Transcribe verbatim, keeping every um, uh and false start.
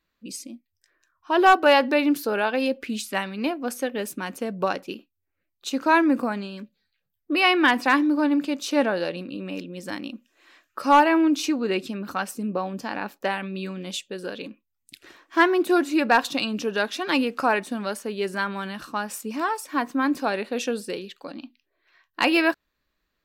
بیسین. حالا باید بریم سراغ یه پیش زمینه واسه قسمت بادی. چی کار میکنیم؟ بیایم مطرح میکنیم که چرا داریم ایمیل میزنیم. کارمون چی بوده که میخواستیم با اون طرف در میونش بذاریم. همینطور توی بخش اینتروداکشن اگه کارتون واسه یه زمان خاصی هست حتما تاریخش رو ذکر کنین. اگه